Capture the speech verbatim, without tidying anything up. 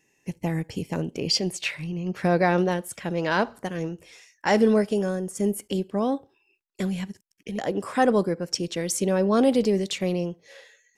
a Therapy Foundations training program that's coming up that I'm, I've been working on since April. And we have an incredible group of teachers. You know, I wanted to do the training